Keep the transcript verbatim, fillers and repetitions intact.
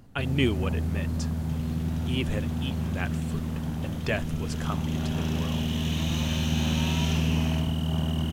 I knew what it meant. Eve had eaten that fruit, and death was coming into the world.